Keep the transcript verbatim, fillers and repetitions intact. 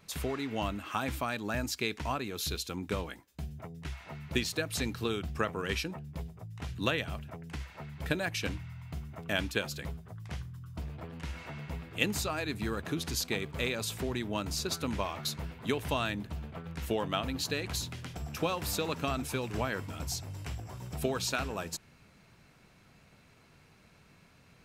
forty-one Hi-Fi landscape audio system going. These steps include preparation, layout, connection, and testing. Inside of your Acoustascape A S forty-one system box, you'll find four mounting stakes, twelve silicon-filled wired nuts, four satellites,